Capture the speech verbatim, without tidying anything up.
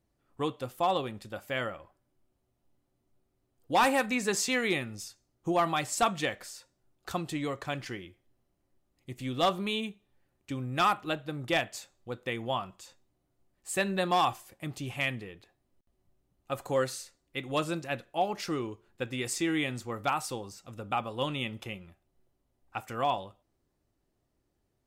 wrote the following to the Pharaoh. Why have these Assyrians, who are my subjects, come to your country? If you love me, do not let them get what they want. Send them off empty-handed. Of course, it wasn't at all true that the Assyrians were vassals of the Babylonian king. After all,